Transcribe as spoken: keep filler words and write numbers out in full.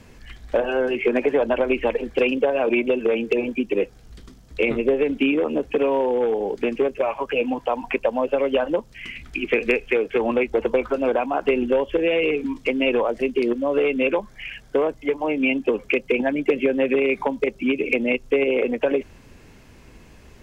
para las elecciones que se van a realizar el treinta de abril del veinte veintitrés. En ese sentido, nuestro dentro del trabajo que hemos que estamos desarrollando, y se, de, se, según lo dispuesto por el cronograma, del doce de enero al treinta y uno de enero, todos aquellos movimientos que tengan intenciones de competir en este en esta elección